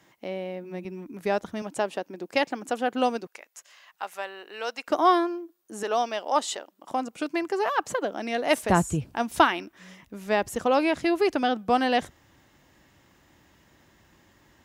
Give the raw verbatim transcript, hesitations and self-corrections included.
נגיד, מביאה אותך ממצב שאת מדוכאת למצב שאת לא מדוכאת. אבל לא דיכאון, זה לא אומר אושר, נכון? זה פשוט מין כזה, אה, בסדר, אני על אפס. סטטי. I'm fine. והפסיכולוגיה החיובית אומרת, בוא נלך